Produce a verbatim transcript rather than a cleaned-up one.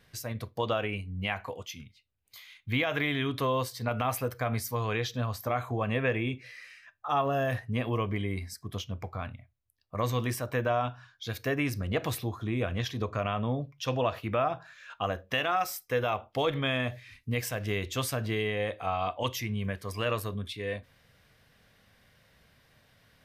sa im to podarí nejako očiniť. Vyjadrili ľútosť nad následkami svojho riešneho strachu a neverí, ale neurobili skutočné pokánie. Rozhodli sa teda, že vtedy sme neposlúchli a nešli do Kanánu, čo bola chyba, ale teraz teda poďme, nech sa deje, čo sa deje a odčiníme to zlé rozhodnutie.